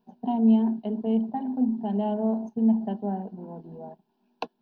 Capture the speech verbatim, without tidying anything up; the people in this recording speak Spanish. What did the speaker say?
Extraña, el pedestal fue instalado sin la estatua de Bolívar.